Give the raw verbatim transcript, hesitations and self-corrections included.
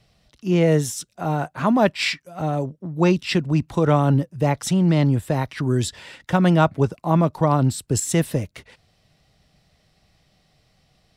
is uh, how much uh, weight should we put on vaccine manufacturers coming up with Omicron-specific